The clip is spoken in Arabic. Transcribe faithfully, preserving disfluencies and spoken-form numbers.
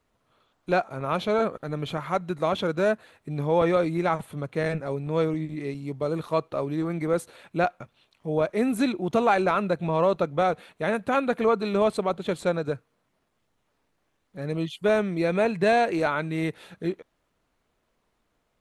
لا انا عشرة، انا مش هحدد العشرة ده ان هو ي- يلعب في مكان، او ان هو ي- يبقى ليه الخط او ليه وينج بس. لا، هو انزل وطلع اللي عندك، مهاراتك بقى. يعني انت عندك الواد اللي هو سبعتاشر سنة ده، يعني مش فاهم يامال ده يعني.